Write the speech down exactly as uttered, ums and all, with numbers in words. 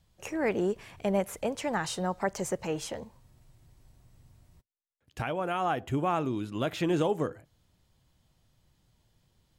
security in its international participation. Taiwan ally Tuvalu's election is over.